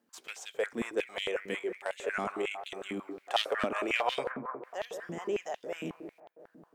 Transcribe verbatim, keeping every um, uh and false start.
specifically that made a big impression on me? Can you talk about any of them? There's many that made